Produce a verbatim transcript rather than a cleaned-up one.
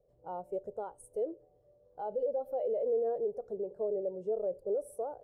في قطاع ستيم، بالإضافة إلى أننا ننتقل من كوننا مجرد منصة